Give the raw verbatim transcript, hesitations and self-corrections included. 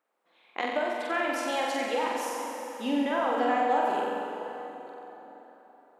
And both times he answered yes. You know that I love you.